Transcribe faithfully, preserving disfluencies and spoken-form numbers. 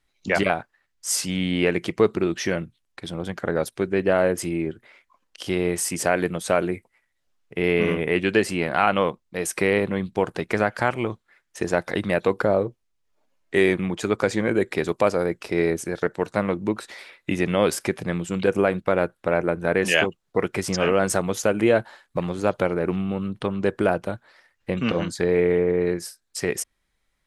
Ya. Ya, si el equipo de producción, que son los encargados pues de ya decidir que si sale, no sale, Mm. eh, ellos deciden, ah, no, es que no importa, hay que sacarlo, se saca y me ha tocado en muchas ocasiones de que eso pasa, de que se reportan los bugs y dicen, no, es que tenemos un deadline para, para lanzar Ya. esto, porque si Sí. no lo lanzamos tal día, vamos a perder un montón de plata. Ujú. Entonces, se